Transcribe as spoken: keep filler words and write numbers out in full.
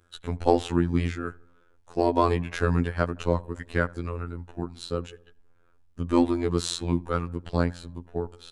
compulsory leisure, Clawbonny determined to have a talk with the captain on an important subject, the building of a sloop out of the planks of the porpoise.